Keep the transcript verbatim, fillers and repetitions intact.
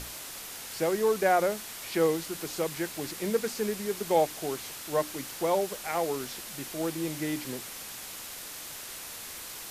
Cellular data shows that the subject was in the vicinity of the golf course roughly twelve hours before the engagement